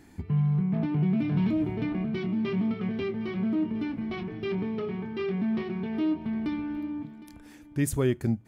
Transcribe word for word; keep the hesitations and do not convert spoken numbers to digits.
This way you can